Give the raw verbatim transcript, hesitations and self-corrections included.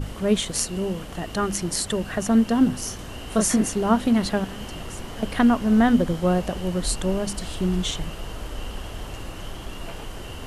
Gracious Lord, that dancing stork has undone us, for since laughing at her antics, I cannot remember the word that will restore us to human shape.